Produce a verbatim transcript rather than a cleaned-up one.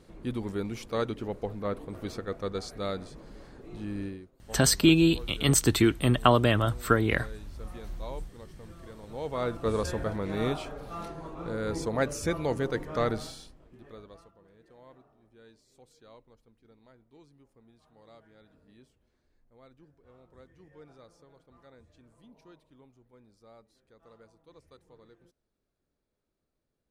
e do governo do estado. Eu tive a oportunidade, quando fui secretário da cidade, de... Tuskegee Institute in Alabama for a year. Ambiental, porque nós estamos criando uma nova área de preservação permanente. É, são mais de cento e noventa hectares de preservação permanente. É uma obra de viés social, porque nós estamos tirando mais de doze mil famílias que moravam em área de risco. É, uma área de, é um projeto de urbanização. Nós estamos garantindo vinte e oito quilômetros urbanizados que atravessam toda a cidade de Fortaleza.